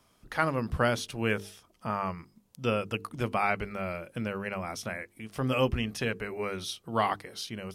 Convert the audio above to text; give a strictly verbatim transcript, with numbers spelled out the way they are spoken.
kind of impressed with um, the, the the vibe in the in the arena last night. From the opening tip, it was raucous. You know,